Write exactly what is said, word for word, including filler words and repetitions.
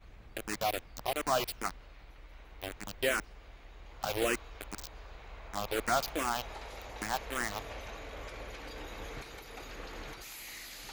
and we got a ton of ice time. And again, I like uh, their best line, Matt Graham.